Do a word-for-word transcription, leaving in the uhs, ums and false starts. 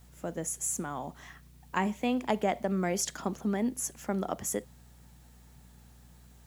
for this smell. I think I get the most compliments from the opposite